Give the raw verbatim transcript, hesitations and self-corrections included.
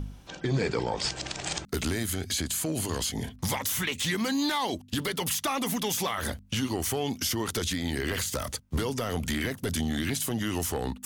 in Nederland. Het leven zit vol verrassingen. Wat flik je me nou? Je bent op staande voet ontslagen. Eurofoon zorgt dat je in je recht staat. Bel daarom direct met een jurist van Eurofoon